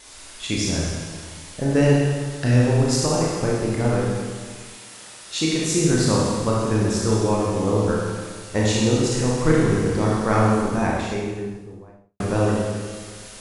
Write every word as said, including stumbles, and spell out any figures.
she said, and then I have always thought it quite becoming. She could see herself reflected in the still water below her, and she noticed how prettily the dark brown of her back shaded into the white of her belly.